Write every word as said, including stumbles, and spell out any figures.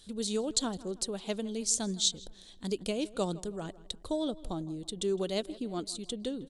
It was your title to a heavenly sonship, and it gave God the right to call upon you to do whatever he wants you to do.